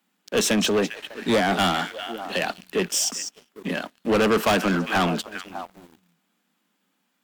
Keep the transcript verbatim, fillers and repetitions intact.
essentially. Yeah. Uh, yeah, it's, you know, whatever five hundred pounds